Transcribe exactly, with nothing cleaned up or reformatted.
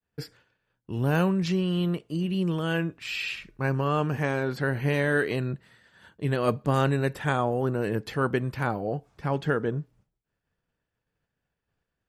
lounging, eating lunch. My mom has her hair in, you know, a bun and a towel, in a, in a turban towel, towel turban.